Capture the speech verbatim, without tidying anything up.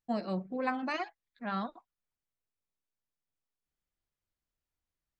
Ngồi ở khu Lăng Bác đó.